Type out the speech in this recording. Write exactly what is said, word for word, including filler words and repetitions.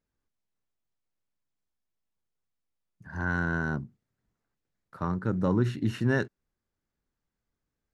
Ha, kanka dalış işine